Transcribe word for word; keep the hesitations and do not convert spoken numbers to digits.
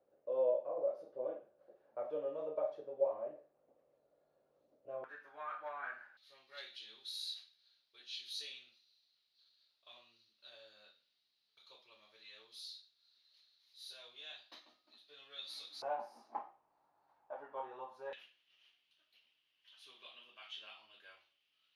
or, oh that's the point, I've done another batch of the wine. Now I did the white wine from grape juice, which you've seen on uh, a couple of my videos. So yeah, it's been a real success. Everybody loves it. So we've got another batch of that on the go.